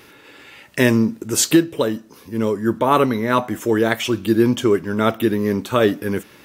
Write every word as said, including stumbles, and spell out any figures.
And the skid plate, you know, you're bottoming out before you actually get into it, and you're not getting in tight. And if